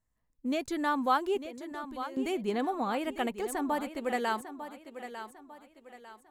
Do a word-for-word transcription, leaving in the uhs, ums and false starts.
நேற்று நாம் வாங்கிய நேற்று நாம் வாங்கிய தினமும் ஆயிரக்கணக்கில் சம்பாதித்து விடலாம் சம்பாதித்து விடலாம் சம்பாதித்து விடலாம்